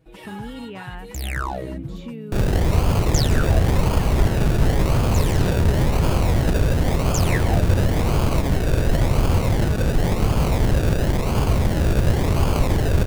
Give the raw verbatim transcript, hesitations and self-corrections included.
media to